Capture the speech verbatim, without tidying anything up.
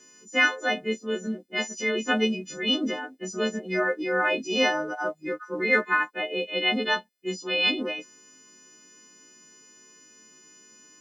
It sounds like this wasn't necessarily something you dreamed of. This wasn't your your idea of, of your career path, but it, it ended up this way anyway.